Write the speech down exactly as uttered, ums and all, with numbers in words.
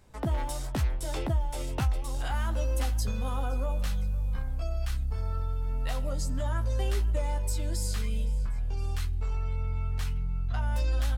I looked at tomorrow. There was nothing there to see. I